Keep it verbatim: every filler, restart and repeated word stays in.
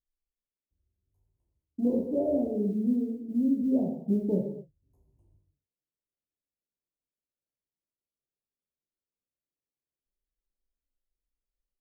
Mo fẹ́ràn ìlú India púpọ̀.